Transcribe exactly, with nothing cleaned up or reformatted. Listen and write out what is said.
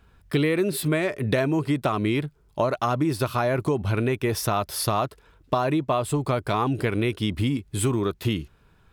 Clearance میں ڈیموں کی تعمیر اور آبی ذخائر کو بھرنے کے ساتھ ساتھ پاری پاسوں کا کام کرنے کی بھی ضرورت تھی۔